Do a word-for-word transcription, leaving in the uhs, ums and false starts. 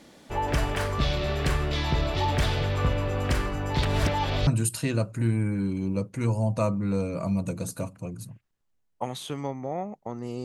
L'industrie la plus, la plus rentable à Madagascar, par exemple. En ce moment, on est